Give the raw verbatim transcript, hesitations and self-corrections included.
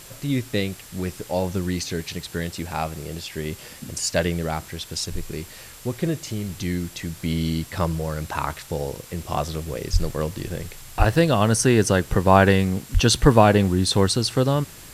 What do you think, with all the research and experience you have in the industry and studying the Raptors specifically, what can a team do to become more impactful in positive ways in the world, do you think? I think honestly it's like providing, just providing resources for them.